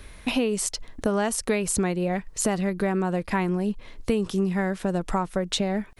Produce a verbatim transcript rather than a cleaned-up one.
Haste, the less grace, my dear, said her grandmother kindly, thanking her for the proffered chair.